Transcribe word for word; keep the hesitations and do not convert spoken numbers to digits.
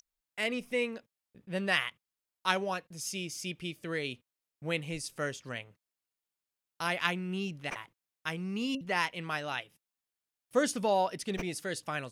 anything than that, I want to see C P three win his first ring. I I need that. I need that in my life. First of all, it's going to be his first finals